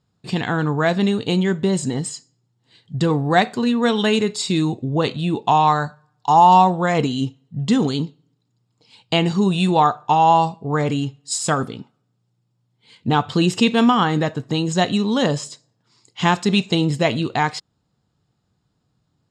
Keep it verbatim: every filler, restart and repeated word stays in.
You can earn revenue in your business directly related to what you are already doing and who you are already serving. Now, please keep in mind that the things that you list have to be things that you actually